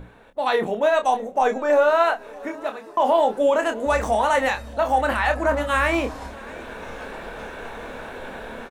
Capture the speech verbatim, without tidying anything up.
ปล่อยผมไม่ปล่อยปล่อยกูไปเถอะคืออย่าไปเอาห้องของกูถ้าเกิดกูไว้ของอะไรเนี่ยแล้วของมันหายแล้วกูทำยังไง